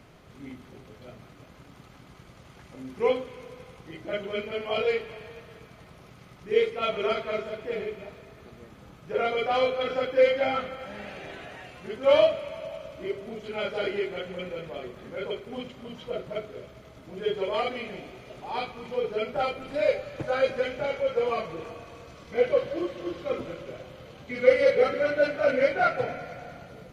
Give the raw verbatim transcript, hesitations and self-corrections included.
मी उपद्रव गठबंधन वाले देश का भला कर सकते हैं क्या? जरा बताओ, कर सकते हैं क्या? मित्रों, ये पूछना चाहिए गठबंधन वालों से। मैं तो पूछ पूछ कर थक गया, मुझे जवाब ही नहीं। आप पूछो, जनता पूछे, चाहे जनता को जवाब दो। मैं तो पूछ पूछ कर सकता कि भाई ये गठबंधन का नेता कौन?